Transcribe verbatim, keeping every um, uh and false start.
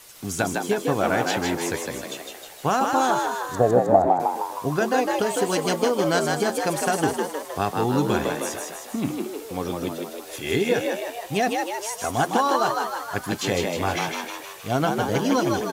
В замке поворачивается ключ. «Папа!» — зовет мама. «Угадай, кто сегодня был у нас в детском саду?» Папа улыбается. «Хм, может быть, фея?» «Нет, стоматолог!» — отвечает Маша. «И она подарила мне